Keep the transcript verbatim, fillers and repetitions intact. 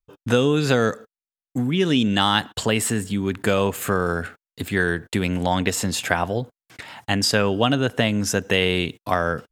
those are really not places you would go for if you're doing long distance travel. And so one of the things that they are